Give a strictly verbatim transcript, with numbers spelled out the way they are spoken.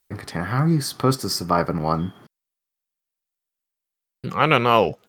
container. How are you supposed to survive in one? I don't know.